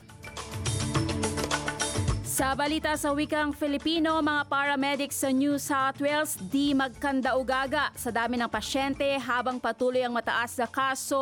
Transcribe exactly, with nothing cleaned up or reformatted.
Sa balita sa wikang Filipino, mga paramedics sa New South Wales di magkandaugaga sa dami ng pasyente habang patuloy ang mataas na kaso